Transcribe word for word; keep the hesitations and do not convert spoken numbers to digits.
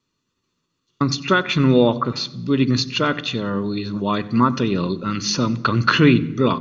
Construction workers building a structure with white material and some concrete blocks.